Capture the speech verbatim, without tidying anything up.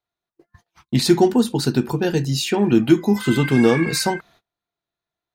Il se compose pour cette première édition de deux courses autonomes sans